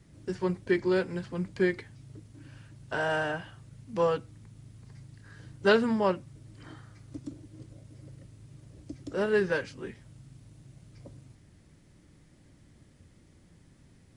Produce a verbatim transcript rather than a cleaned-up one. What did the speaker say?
This one's Piglet and this one's Pig. Uh, but that isn't what that is actually.